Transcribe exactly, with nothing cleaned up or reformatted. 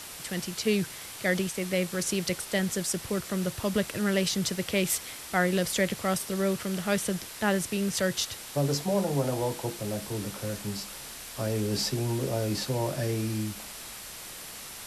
twenty-two. Gardaí say they've received extensive support from the public in relation to the case. Barry lives straight across the road from the house that, that is being searched. Well, this morning when I woke up and I pulled the curtains, I was seeing, I saw a